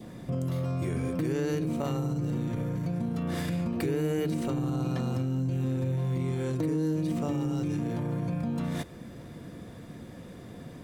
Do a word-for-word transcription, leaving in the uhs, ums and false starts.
You're a good father, good father, you're a good father.